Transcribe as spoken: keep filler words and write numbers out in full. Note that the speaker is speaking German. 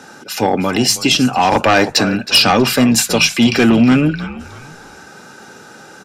formalistischen Arbeiten Schaufensterspiegelungen